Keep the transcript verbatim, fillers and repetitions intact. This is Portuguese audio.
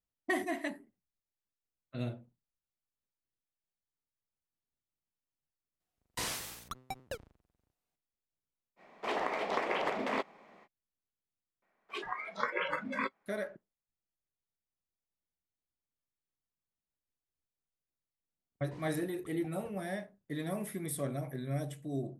Ah, cara, mas, mas ele, ele não é, ele não é um filme só, não. Ele não é tipo